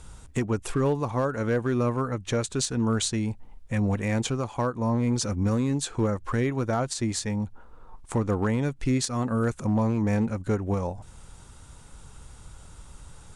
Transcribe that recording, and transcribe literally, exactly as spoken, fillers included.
It would thrill the heart of every lover of justice and mercy, and would answer the heart longings of millions who have prayed without ceasing for the reign of peace on earth among men of good will.